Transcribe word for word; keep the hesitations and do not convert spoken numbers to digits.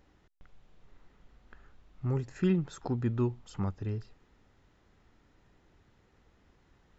мультфильм скуби ду смотреть